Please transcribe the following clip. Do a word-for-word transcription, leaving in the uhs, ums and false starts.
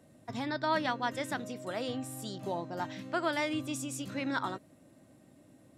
聽得多，又或者甚至乎咧已經試過㗎啦。不過咧呢支 C C Cream 咧，我諗